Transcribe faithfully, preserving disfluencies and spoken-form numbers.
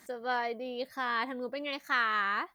สบายดีค่ะทางนู้นเป็นไงคะ